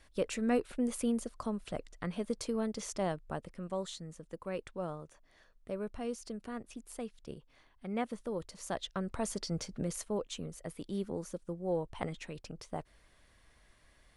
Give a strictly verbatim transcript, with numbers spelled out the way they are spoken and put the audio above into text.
Yet remote from the scenes of conflict and hitherto undisturbed by the convulsions of the great world, they reposed in fancied safety, and never thought of such unprecedented misfortunes as the evils of the war penetrating to their